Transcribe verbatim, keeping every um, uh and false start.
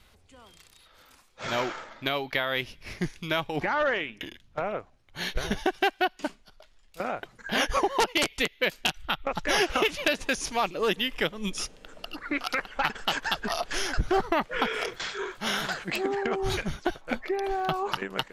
No, no, Gary. No. Gary! Oh. Oh. What are you doing? What's going on? You're just dismantling your guns. Get out.